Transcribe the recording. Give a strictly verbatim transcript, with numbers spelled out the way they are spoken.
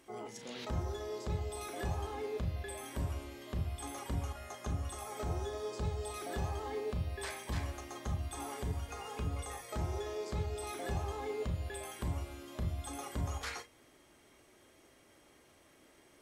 I think it's going.